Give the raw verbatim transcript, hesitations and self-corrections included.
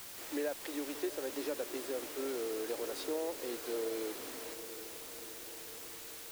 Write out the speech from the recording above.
Mais la priorité, ça va être déjà d'apaiser un peu euh, les relations et de